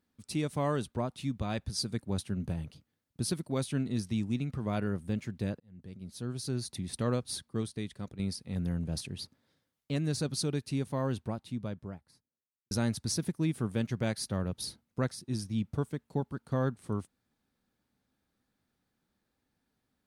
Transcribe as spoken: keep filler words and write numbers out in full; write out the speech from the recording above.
T F R is brought to you by Pacific Western Bank. Pacific Western is the leading provider of venture debt and banking services to startups, growth stage companies, and their investors. And this episode of T F R is brought to you by Brex. Designed specifically for venture-backed startups, Brex is the perfect corporate card for